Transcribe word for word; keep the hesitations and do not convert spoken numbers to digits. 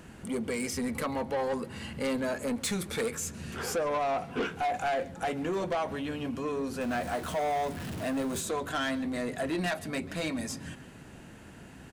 your base, and you come up all in uh, in toothpicks. So uh, I, I I knew about Reunion Blues, and I, I called, and they were so kind to me. I, I didn't have to make payments.